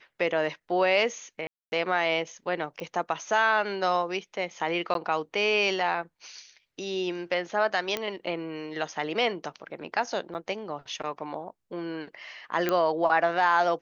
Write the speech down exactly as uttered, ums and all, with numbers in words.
pero después el tema es, bueno, ¿qué está pasando? ¿Viste? Salir con cautela. Y mm, pensaba también en, en los alimentos, porque en mi caso no tengo yo como un algo guardado